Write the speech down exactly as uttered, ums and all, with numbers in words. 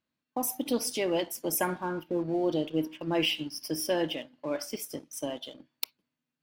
Hospital stewards were sometimes rewarded with promotions to surgeon or assistant surgeon.